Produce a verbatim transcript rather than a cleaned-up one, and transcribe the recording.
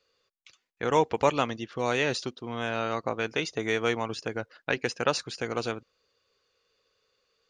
Euroopa Parlamendi fuajees tutvume aga veel teistegi võimalustega, väikeste raskustega lasevad